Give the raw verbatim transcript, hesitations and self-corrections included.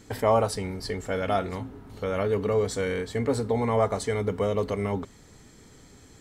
Es que ahora sin, sin Federal, ¿no? Federal yo creo que se, siempre se toma unas vacaciones después de los torneos.